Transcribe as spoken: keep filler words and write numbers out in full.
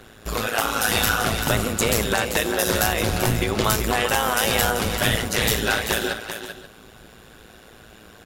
पंजेला डल लाई मुंडियों में घड़ाया पंजेला डल